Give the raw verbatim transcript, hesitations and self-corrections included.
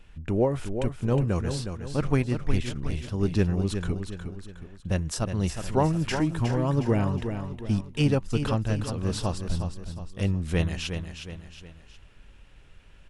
Dwarf, Dwarf took no notice, no notice, but waited patiently till the dinner was cooked. Then suddenly throwing Treecomber on the ground, he ate up the contents of the saucepan and vanished.